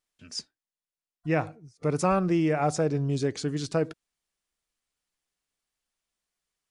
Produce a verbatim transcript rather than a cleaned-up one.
Yeah, but it's on the Outside In Music. So if you just type